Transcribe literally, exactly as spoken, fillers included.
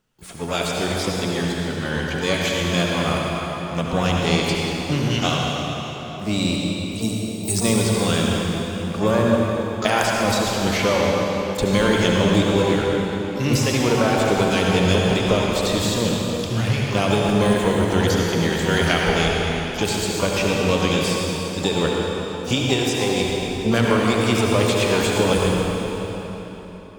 for the last thirty-something years of their marriage. They actually met on a, on a blind date. Mm-hmm. Um, the he, his name is Glenn. Glenn asked my sister Michelle to marry him a week later. Mm-hmm. He said he would have asked her the night they met, but he thought it was too soon. Right. Now they've been married for over thirty-something years, very happily, just as affectionate and loving as the day they were. He is a member, he, he's a vice chair still, I think.